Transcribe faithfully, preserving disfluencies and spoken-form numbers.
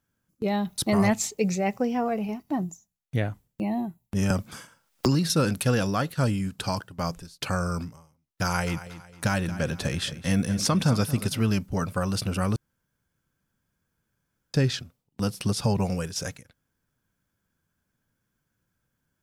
Yeah. Spot. And that's exactly how it happens. Yeah. Yeah. Yeah. Lisa and Kelly, I like how you talked about this term, uh, guide, guide, guided, guided meditation. meditation. And and sometimes I think it's really important for our listeners. Our meditation. Let's let's hold on. Wait a second.